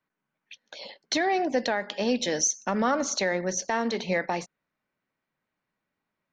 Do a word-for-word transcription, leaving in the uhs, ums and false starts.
During the Dark Ages, a monastery was founded here by